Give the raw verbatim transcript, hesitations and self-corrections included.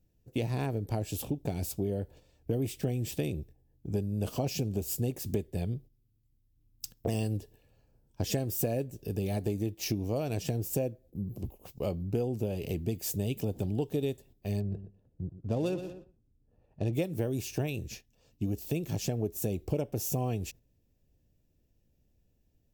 you have in Parshas Chukas, where very strange thing, the Nechoshim, the snakes bit them, and Hashem said they had they did tshuva, and Hashem said, uh, build a, a big snake, let them look at it, and they'll live. And again, very strange. You would think Hashem would say, put up a sign